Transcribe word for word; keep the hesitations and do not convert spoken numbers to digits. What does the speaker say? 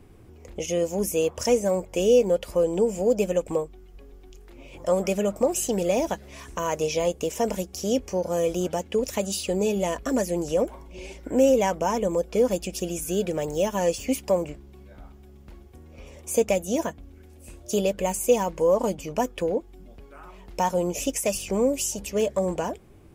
Je vous ai présenté notre nouveau développement. Un développement similaire a déjà été fabriqué pour les bateaux traditionnels amazoniens, mais là-bas le moteur est utilisé de manière suspendue. C'est-à-dire qu'il est placé à bord du bateau par une fixation située en bas